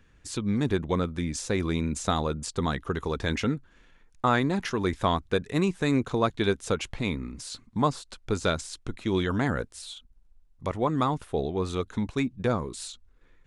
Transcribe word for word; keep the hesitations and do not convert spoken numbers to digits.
submitted one of these saline salads to my critical attention, I naturally thought that anything collected at such pains must possess peculiar merits. But one mouthful was a complete dose.